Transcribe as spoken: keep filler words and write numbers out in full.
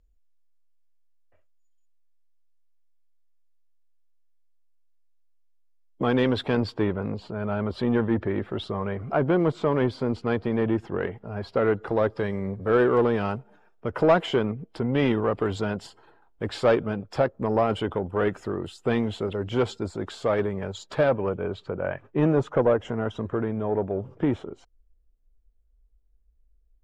My name is Ken Stevens, and I'm a Senior V P for Sony. I've been with Sony since nineteen eighty-three. I started collecting very early on. The collection, to me, represents excitement, technological breakthroughs, things that are just as exciting as tablet is today. In this collection are some pretty notable pieces.